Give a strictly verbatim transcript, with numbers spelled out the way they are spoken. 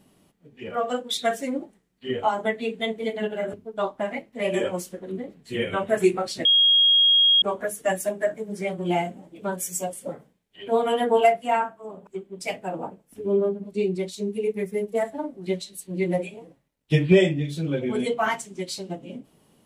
Proper Pushkar से हूँ और मैं ट्रीटमेंट के लिए मेरे ब्रदर को डॉक्टर है ट्रेनर हॉस्पिटल में, डॉक्टर दीपक शर्मा। डॉक्टर से दर्शन करके मुझे बुलाया सर, तो उन्होंने बोला कि आप चेक करवा। फिर उन्होंने मुझे इंजेक्शन के लिए प्रेफर किया था। इंजेक्शन मुझे लगे, कितने इंजेक्शन लगे? मुझे पांच इंजेक्शन लगे।